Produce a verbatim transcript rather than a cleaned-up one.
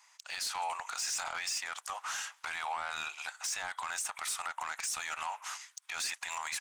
Eso nunca se sabe, es cierto, pero igual, sea con esta persona con la que estoy o no, yo sí tengo mis